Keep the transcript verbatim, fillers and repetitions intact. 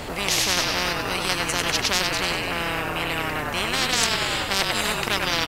više jedan zarez četiri miliona dinara i upravo